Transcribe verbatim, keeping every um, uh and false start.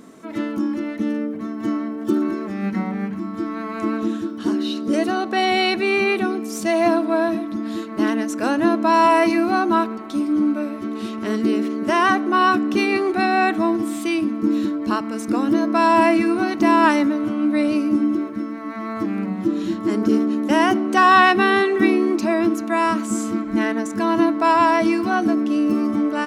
Hush, little baby, don't say a word. Nana's gonna buy you a mockingbird. And if that mockingbird won't sing, Papa's gonna buy you a diamond ring. And if that diamond ring turns brass, Nana's gonna buy you a looking glass.